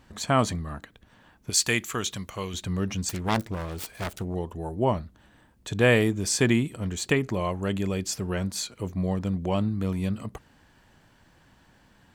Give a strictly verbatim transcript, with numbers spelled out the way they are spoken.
housing market. The state first imposed emergency rent laws after World War One. Today, the city, under state law, regulates the rents of more than one million apartments.